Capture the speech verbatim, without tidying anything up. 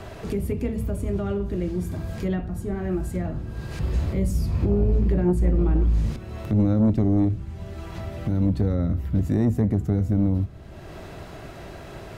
que sé que él está haciendo algo que le gusta, que le apasiona demasiado. Es un gran ser humano. Me da mucho orgullo, me da mucha felicidad y sé que estoy haciendo